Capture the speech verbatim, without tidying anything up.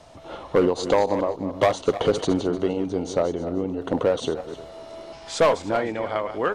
or you'll stall them out and bust the pistons or vanes inside and ruin your compressor. So, now you know how it works.